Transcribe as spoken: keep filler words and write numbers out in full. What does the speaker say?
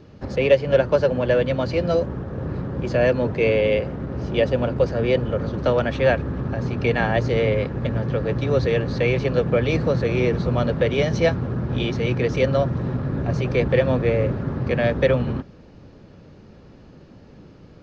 seguir haciendo las cosas como las veníamos haciendo y sabemos que si hacemos las cosas bien los resultados van a llegar. Así que nada, ese es nuestro objetivo, seguir, seguir siendo prolijos, seguir sumando experiencia y seguir creciendo. Así que esperemos que, que nos espere un,